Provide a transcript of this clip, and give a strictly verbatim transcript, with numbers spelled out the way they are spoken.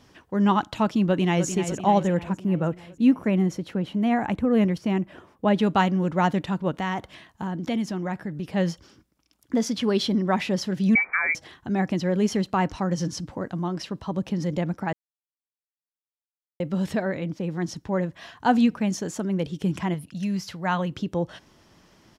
were not talking about the United States at all. They were talking about Ukraine and the situation there. I totally understand why Joe Biden would rather talk about that um, than his own record, because the situation in Russia sort of unites Americans, or at least there's bipartisan support amongst Republicans and Democrats. They both are in favor and supportive of Ukraine, so it's something that he can kind of use to rally people